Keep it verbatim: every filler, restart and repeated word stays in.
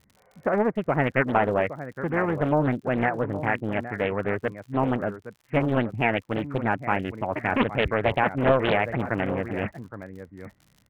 So I want to peek behind the curtain, by the way. So there was a moment when Matt wasn't packing yesterday where there was a moment of genuine panic when he could not find these small scraps of paper that got no reaction from any of you.